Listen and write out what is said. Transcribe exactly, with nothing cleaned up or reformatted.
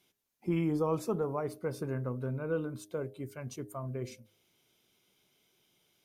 He is also the vice president of the Netherlands-Turkey Friendship Foundation.